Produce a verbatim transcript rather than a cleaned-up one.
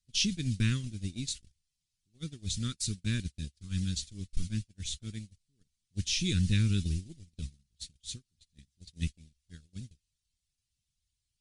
Had she been bound to the eastward, the weather was not so bad at that time as to have prevented her scudding before it, which she undoubtedly would have done under such circumstances, making a fair wind of it.